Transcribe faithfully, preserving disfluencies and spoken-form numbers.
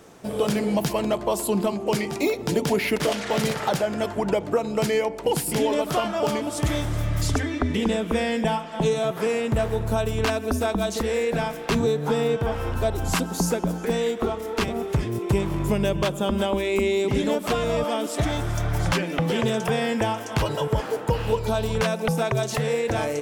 Tony mafana paso tamponi i ni kwishu tamponi adana kuda brandoni yo pussy wala tamponi street dine venda e venda go kalila go saga sheda iwe paper got it super saga paper kick from the bottom now we here we no favor street dine venda go kalila go saga sheda